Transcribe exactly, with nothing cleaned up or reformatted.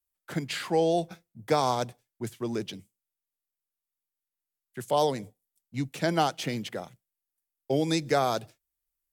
control God with religion. If you're following, you cannot change God. Only God